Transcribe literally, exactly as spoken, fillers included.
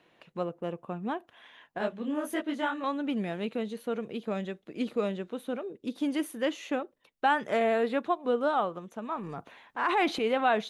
balıkları koymak. Ee, bunu nasıl yapacağımı onu bilmiyorum. İlk önce sorum ilk önce ilk önce bu sorum. İkincisi de şu. Ben e, Japon balığı aldım, tamam mı? Ha, Her şeyde var işte.